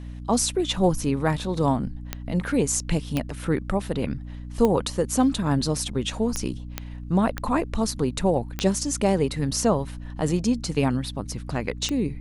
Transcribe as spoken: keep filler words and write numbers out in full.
Ostrich Horsey rattled on, and Chris, pecking at the fruit proffered him, thought that sometimes Ostrich Horsey might quite possibly talk just as gaily to himself as he did to the unresponsive Claggett Chew.